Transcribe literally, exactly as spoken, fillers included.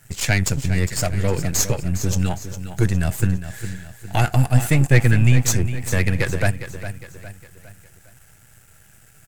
change something here, because that result against Scotland was not good enough, and I, I, I think they're going to need to if they're going to get the best.